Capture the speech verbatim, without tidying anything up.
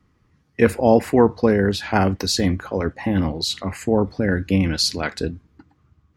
If all four players have the same color panels, a four-player game is selected.